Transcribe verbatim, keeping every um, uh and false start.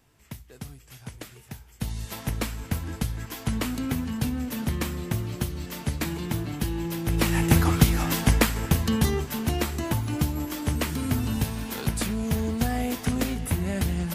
Te doy toda mi vida. Quédate conmigo. Tonight we dance.